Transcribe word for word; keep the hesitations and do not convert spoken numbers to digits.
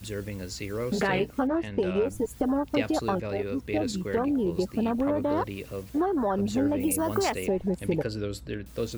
observing a zero state, and uh, the absolute value of beta squared equals the probability of observing a one state, and because of those, those are